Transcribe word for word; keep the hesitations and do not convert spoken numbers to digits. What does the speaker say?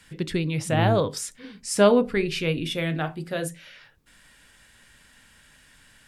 between yourselves. Mm. So appreciate you sharing that, because